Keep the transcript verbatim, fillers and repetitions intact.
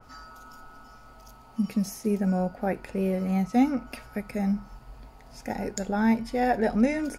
You can see them all quite clearly, I think. If I can just get out the light, yeah, little moons.